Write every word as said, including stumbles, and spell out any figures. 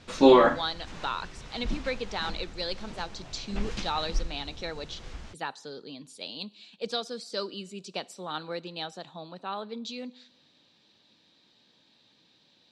Four. One box. And if you break it down, it really comes out to two dollars a manicure, which is absolutely insane. It's also so easy to get salon-worthy nails at home with Olive and June.